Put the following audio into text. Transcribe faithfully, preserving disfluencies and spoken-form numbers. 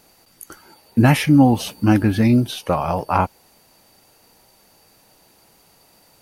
National's magazine style after